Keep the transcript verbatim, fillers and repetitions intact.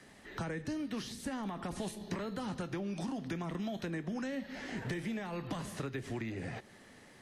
care, dându-și seama că a fost prădată de un grup de marmote nebune, devine albastră de furie.